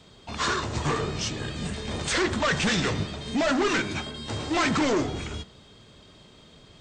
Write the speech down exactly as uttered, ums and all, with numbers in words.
Persian, take my kingdom, my women, my gold!